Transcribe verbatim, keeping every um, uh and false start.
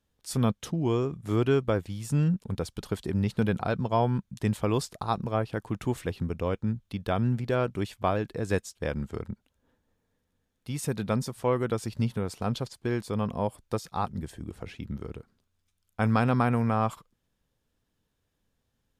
zur Natur würde bei Wiesen, und das betrifft eben nicht nur den Alpenraum, den Verlust artenreicher Kulturflächen bedeuten, die dann wieder durch Wald ersetzt werden würden. Dies hätte dann zur Folge, dass sich nicht nur das Landschaftsbild, sondern auch das Artengefüge verschieben würde. Ein meiner Meinung nach